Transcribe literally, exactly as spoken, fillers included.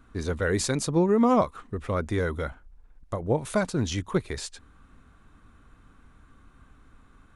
"'Tis a very sensible remark," replied the ogre. "But what fattens you quickest?"